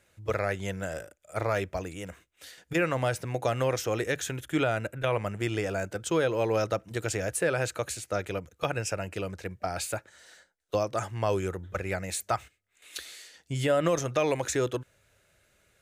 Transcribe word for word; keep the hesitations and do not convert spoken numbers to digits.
Brian Raipaliin. Viranomaisten mukaan norsu oli eksynyt kylään Dalman villieläinten suojelualueelta, joka sijaitsee lähes kaksisataa kilometrin päässä tuolta Maujurbrianista. Ja norsun tallomaksi joutunut